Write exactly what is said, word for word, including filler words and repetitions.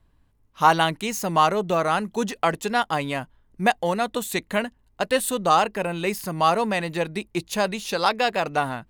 ਹਾਲਾਂਕਿ ਸਮਾਰੋਹ ਦੌਰਾਨ ਕੁੱਝ ਅੜਚਣਾਂ ਆਈਆਂ, ਮੈਂ ਉਨ੍ਹਾਂ ਤੋਂ ਸਿੱਖਣ ਅਤੇ ਸੁਧਾਰ ਕਰਨ ਲਈ ਸਮਾਰੋਹ ਮੈਨੇਜਰ ਦੀ ਇੱਛਾ ਦੀ ਸ਼ਲਾਘਾ ਕਰਦਾ ਹਾਂ।